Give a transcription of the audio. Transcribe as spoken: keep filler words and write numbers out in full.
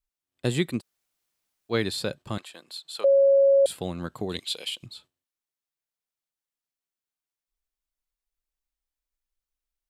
As you can see, way to set punch-ins, so it's useful in recording sessions.